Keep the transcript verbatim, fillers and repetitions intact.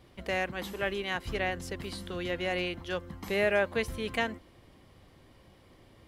Terme sulla linea Firenze, Pistoia, Viareggio. Per questi cantieri